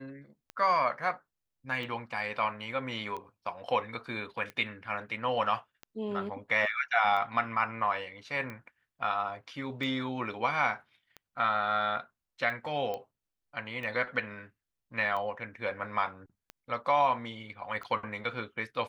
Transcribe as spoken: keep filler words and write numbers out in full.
อืมก็ถ้าในดวงใจตอนนี้ก็มีอยู่สองคนก็คือควินตินทารันติโนเนาะอืหนังของมแกก็จะมันๆหน่อยอย่างเช่นอ่าคิวบิลหรือว่าอ่าจังโก้อันนี้เนี่ยก็เป็นแนวเถื่อนๆมันๆแล้วก็มีของอีกคนหนึ่งก็คือคริสโต